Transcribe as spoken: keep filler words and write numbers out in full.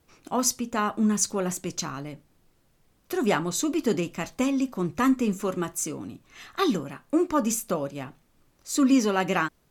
ospita una scuola speciale. Troviamo subito dei cartelli con tante informazioni. Allora, un po' di storia. Sull'Isola Grande